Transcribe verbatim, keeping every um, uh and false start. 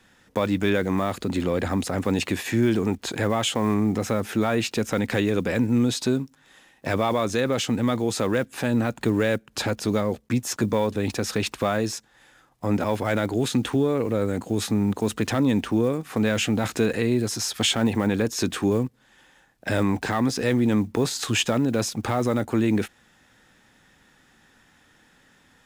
Bodybuilder gemacht und die Leute haben es einfach nicht gefühlt und er war schon, dass er vielleicht jetzt seine Karriere beenden müsste. Er war aber selber schon immer großer Rap-Fan, hat gerappt, hat sogar auch Beats gebaut, wenn ich das recht weiß. Und auf einer großen Tour oder einer großen Großbritannien-Tour, von der er schon dachte, ey, das ist wahrscheinlich meine letzte Tour, ähm, kam es irgendwie in einem Bus zustande, dass ein paar seiner Kollegen